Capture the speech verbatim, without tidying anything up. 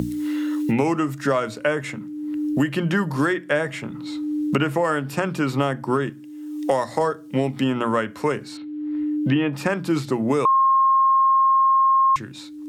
Motive drives action. We can do great actions, but if our intent is not great, our heart won't be in the right place. The intent is the will.